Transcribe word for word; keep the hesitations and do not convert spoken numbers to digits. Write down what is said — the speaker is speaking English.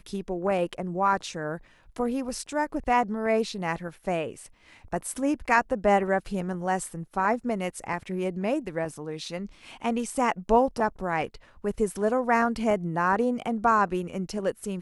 keep awake and watch her, for he was struck with admiration at her face. But sleep got the better of him in less than five minutes after he had made the resolution, and he sat bolt upright, with his little round head nodding and bobbing until it seemed